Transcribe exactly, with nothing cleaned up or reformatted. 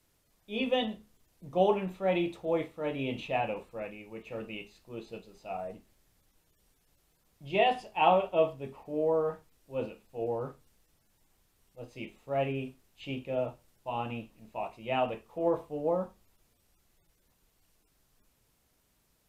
even Golden Freddy, Toy Freddy, and Shadow Freddy, which are the exclusives aside, just out of the core, was it four? Let's see, Freddy, Chica, Bonnie, and Foxy. Yeah, the core four.